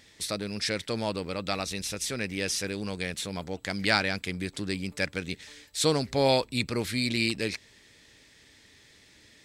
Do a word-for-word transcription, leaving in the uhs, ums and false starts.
stato in un certo modo, però dà la sensazione di essere uno che insomma può cambiare anche in virtù degli interpreti. Sono un po' i profili del